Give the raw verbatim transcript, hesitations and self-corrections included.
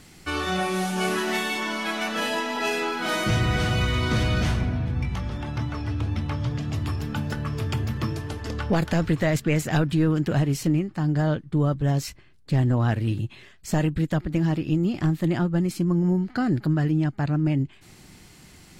Warta Berita S B S Audio untuk hari Senin tanggal dua belas Januari. Sari berita penting hari ini, Anthony Albanese mengumumkan kembalinya parlemen